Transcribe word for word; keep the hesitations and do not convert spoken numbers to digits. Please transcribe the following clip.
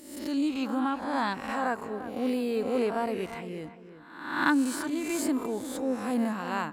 हस्टेलनि बिगोमाफोरा भाराखौ गले गले बारायबाय थायो, आं बिसोरनि बेसेनखौ सहायनो हाला।